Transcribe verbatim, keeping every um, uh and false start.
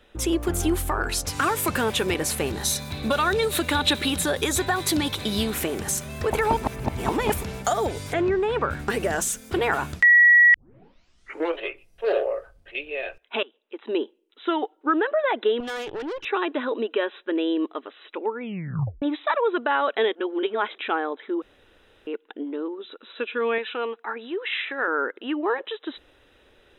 Tea puts you first. Our focaccia made us famous, but our new focaccia pizza is about to make you famous with your whole oh, and your neighbor, I guess, Panera. twenty-four p.m. Hey, it's me. So, remember that game night when you tried to help me guess the name of a story? You said it was about an English child who a nose situation. Are you sure you weren't just a